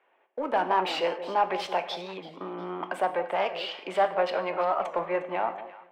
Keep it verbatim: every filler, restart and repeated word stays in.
uda nam się nabyć taki mm, zabytek i zadbać o niego odpowiednio,